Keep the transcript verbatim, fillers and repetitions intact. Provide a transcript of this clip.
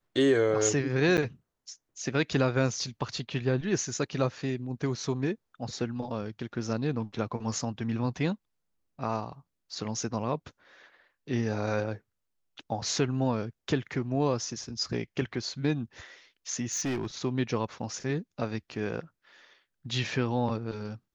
Et Alors, euh, c'est vrai, c'est vrai qu'il avait un style particulier à lui et c'est ça qui l'a fait monter au sommet en seulement euh, quelques années. Donc, il a commencé en deux mille vingt et un à se lancer dans le rap et euh, en seulement euh, quelques mois, si ce ne serait quelques semaines, il s'est hissé au sommet du rap français avec euh, différents, euh,